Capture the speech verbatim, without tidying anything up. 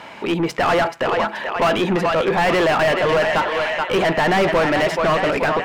ihmisten ajattelua, vaan ihmiset on yhä edelleen ajatellut, että eihän tämä näin voi mennä, sitten on alkanut ikään kuin